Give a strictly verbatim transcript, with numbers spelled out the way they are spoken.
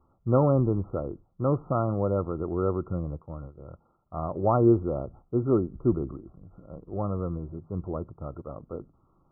No end in sight. No sign whatever that we're ever turning the corner there. Uh, why is that? There's really two big reasons. Uh, one of them is it's impolite to talk about, but